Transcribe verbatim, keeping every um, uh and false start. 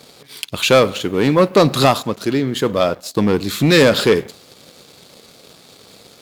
עכשיו, כשבאים עוד פעם טרח, מתחילים עם שבת, זאת אומרת, לפני החטא.